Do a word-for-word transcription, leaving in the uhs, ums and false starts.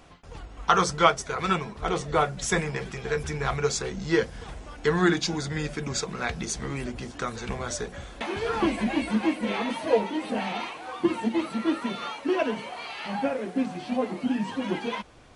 I just God style. I don't know. I just God sending them things. Them things. I just say, yeah. He really choose me if you do something like this. I really give thanks. You know what I say? Busy, busy, busy. I'm so busy. Busy, busy, busy. Look at this. I'm very busy. Show you please.